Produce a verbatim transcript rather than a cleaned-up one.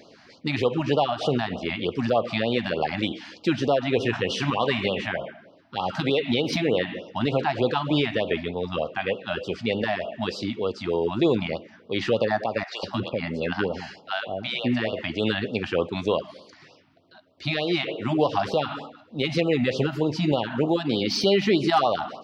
那个时候不知道圣诞节，也不知道平安夜的来历，就知道这个是很时髦的一件事儿啊。特别年轻人，我那会儿大学刚毕业，在北京工作，大概呃九十年代末期，我九六年，我一说大家大概知道多少年了。呃，毕业在北京的那个时候工作，平安夜如果好像年轻人里面什么风气呢？如果你先睡觉了，